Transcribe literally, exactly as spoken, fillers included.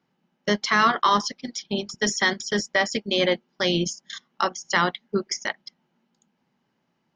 The town also contains the census-designated place of South Hooksett.